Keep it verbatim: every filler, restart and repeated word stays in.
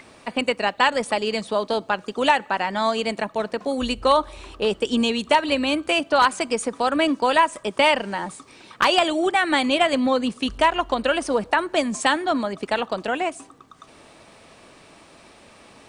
La gente tratar de salir en su auto particular para no ir en transporte público, este, inevitablemente esto hace que se formen colas eternas. ¿Hay alguna manera de modificar los controles o están pensando en modificar los controles?